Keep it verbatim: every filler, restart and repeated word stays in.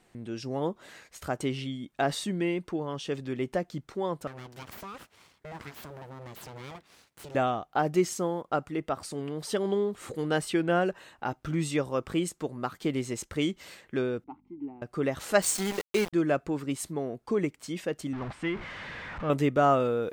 de juin, stratégie assumée pour un chef de l'État qui pointe un adversaire, le Rassemblement national, qu'il a à dessein appelé par son ancien nom, Front National, à plusieurs reprises pour marquer les esprits. Le parti de la colère facile et de l'appauvrissement collectif, a-t-il lancé. Un débat euh,